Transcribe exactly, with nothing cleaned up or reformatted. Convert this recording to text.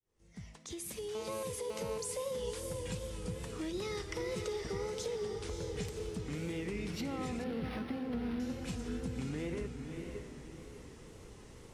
किसी राज तुमसे मुलाकात होगी मेरी जान मेरे